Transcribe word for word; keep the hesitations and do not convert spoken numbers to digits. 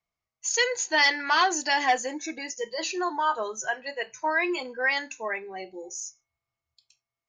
Since then, Mazda has introduced additional models under the Touring and Grand Touring labels.